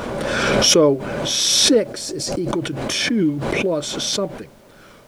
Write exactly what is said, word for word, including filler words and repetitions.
So six is equal to two plus something.